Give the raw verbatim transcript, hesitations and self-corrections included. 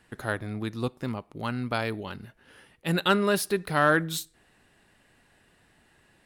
card, and we'd look them up one by one. And unlisted cards,